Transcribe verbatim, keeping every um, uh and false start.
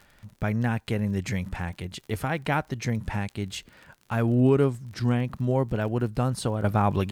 by not getting the drink package. If I got the drink package, I would have drank more, but I would have done so out of obligation.